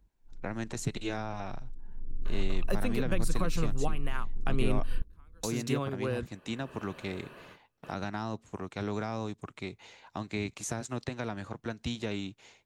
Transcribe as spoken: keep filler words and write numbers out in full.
Realmente sería eh, I para think mí la it begs mejor the question of selección, why sí. now. I Porque mean, va- Congress hoy is en día para dealing mí es with Argentina por lo que ha ganado, por lo que ha logrado y porque, aunque quizás no tenga la mejor plantilla y,